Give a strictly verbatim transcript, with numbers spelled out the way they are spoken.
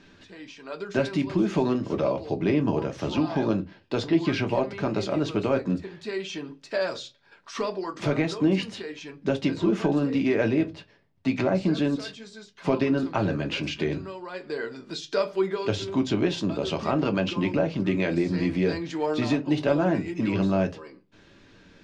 Dass die Prüfungen oder auch Probleme oder Versuchungen, das griechische Wort kann das alles bedeuten. Vergesst nicht, dass die Prüfungen, die ihr erlebt, die gleichen sind, vor denen alle Menschen stehen. Das ist gut zu wissen, dass auch andere Menschen die gleichen Dinge erleben wie wir. Sie sind nicht allein in ihrem Leid.